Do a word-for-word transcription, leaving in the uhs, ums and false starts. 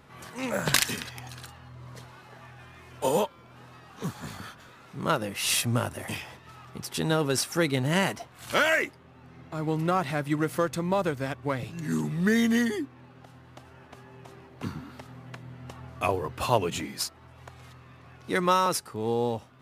Oh. Mother schmother. It's Jenova's friggin' head. Hey! I will not have you refer to Mother that way. You meanie? Our apologies. Your ma's cool.